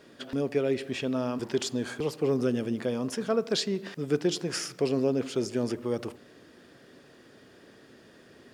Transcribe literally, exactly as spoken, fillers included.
My opieraliśmy się na wytycznych rozporządzenia wynikających, ale też i wytycznych sporządzonych przez Związek Powiatów.